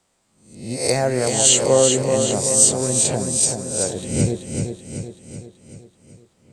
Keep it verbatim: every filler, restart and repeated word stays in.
The area was swirling and so intense that it hit